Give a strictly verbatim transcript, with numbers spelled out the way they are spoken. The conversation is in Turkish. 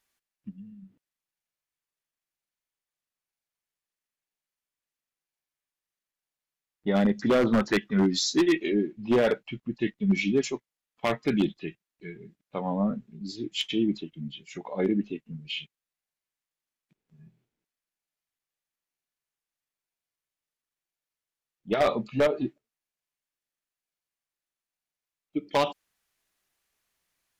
Hmm. Yani plazma teknolojisi e, diğer tüplü teknolojiyle çok farklı bir tek, e, tamamen şey bir teknoloji, çok ayrı bir teknoloji. Ya pla, pat,